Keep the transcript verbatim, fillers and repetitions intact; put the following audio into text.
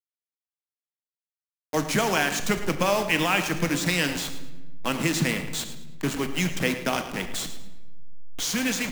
Or Joash took the bow, Elijah put his hands on his hands. Because what you take, God takes. As soon as he